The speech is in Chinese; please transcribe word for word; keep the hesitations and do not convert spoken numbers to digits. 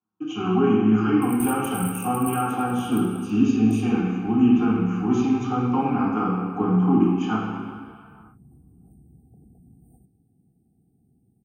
址位于黑龙江省双鸭山市集贤县福利镇福兴村东南的滚兔岭上。